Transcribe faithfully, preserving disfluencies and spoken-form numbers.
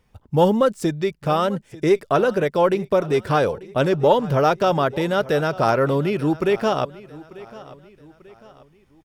મોહમ્મદ સિદ્દીક ખાન એક અલગ રેકોર્ડિંગ પર દેખાયો અને બોમ્બ ધડાકા માટેના તેના કારણોની રૂપરેખા આપી.